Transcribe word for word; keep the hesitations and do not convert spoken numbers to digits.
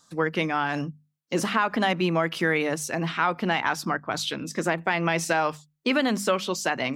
working on is how can I be more curious and how can I ask more questions? Because I find myself, even in social settings,